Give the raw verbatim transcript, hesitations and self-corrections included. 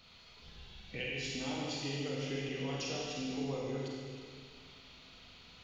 Er ist Namensgeber für die Ortschaft in Oberwürttemberg.